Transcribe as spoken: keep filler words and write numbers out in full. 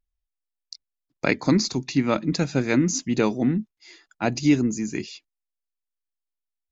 Bei konstruktiver Interferenz wiederum addieren sie sich.